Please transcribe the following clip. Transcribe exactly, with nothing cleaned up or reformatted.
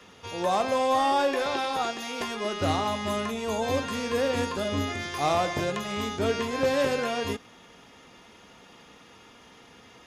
વાલો આયાની વધામણીઓ ધીરે ધન આજની ઘડી રે રડી